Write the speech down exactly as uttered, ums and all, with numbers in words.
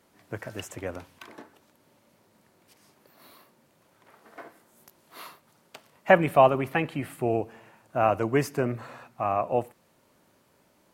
look at this together. Heavenly Father, we thank you for uh, the wisdom uh, of